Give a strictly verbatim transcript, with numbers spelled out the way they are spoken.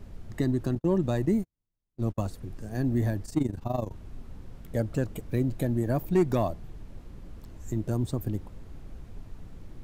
it can be controlled by the low pass filter, and we had seen how capture range can be roughly got in terms of an equation.